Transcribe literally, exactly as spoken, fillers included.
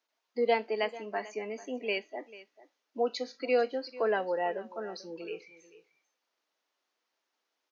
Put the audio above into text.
Durante las invasiones inglesas, muchos criollos colaboraron con los ingleses.